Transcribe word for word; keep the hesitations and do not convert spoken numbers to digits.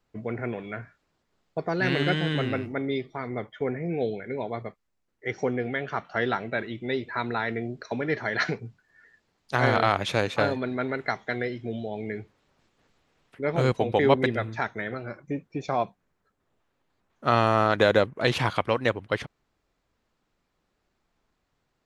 บนถนนนะเพราะตอนแรอืกมันก็มันมันมันมมีความแบบชวนให้งงอ่ะนึกออกว่าแบบไอ้คนหนึ่งแม่งขับถอยหลังแต่อีกในอีกไทม์ไลน์หนึ่งเขาไม่ได้ถอยหลังอ่าเอออ่าใช่ใช่เออมันมันมันกลับกันในอีกมุมมองหนึ่งแล้วของเออผมของฟิลผมว่าเป็นมีแบบฉากไหนบ้างฮะที่ที่ชอบอ่าเดี๋ยวเดี๋ยวไอฉากขับรถเนี่ยผมก็ชอบ